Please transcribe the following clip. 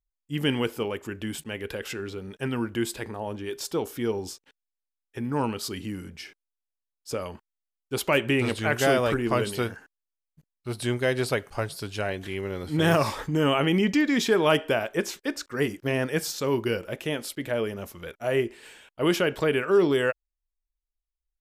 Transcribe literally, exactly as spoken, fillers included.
even with the like reduced mega textures and, and the reduced technology, it still feels enormously huge. So despite being does actually Guy, like, pretty linear. The, does Doomguy just like punch the giant demon in the face? No, no. I mean, you do do shit like that. It's it's great, man. It's so good. I can't speak highly enough of it. I I wish I'd played it earlier.